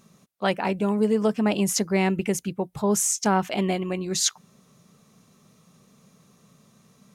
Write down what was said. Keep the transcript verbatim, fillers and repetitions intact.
Like, I don't really look at my Instagram because people post stuff, and then when you're sc-